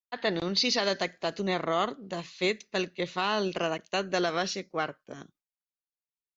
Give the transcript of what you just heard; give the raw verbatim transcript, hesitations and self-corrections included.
Aquest anunci s'ha detectat un error de fet pel que fa al redactat de la base quarta.